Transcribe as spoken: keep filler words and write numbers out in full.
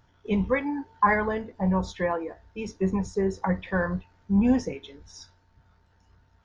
In Britain, Ireland and Australia these businesses are termed newsagents.